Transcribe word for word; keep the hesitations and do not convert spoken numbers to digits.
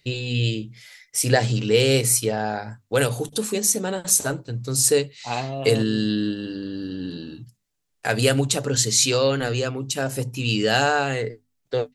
si, si las iglesias. Bueno, justo fui en Semana Santa, entonces Ah, el, había mucha procesión, había mucha festividad. eh,